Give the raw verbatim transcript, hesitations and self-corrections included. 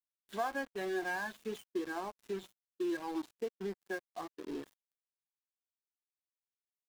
Twadde generaasje spiraaltsjes die al in stik lykje as de earste.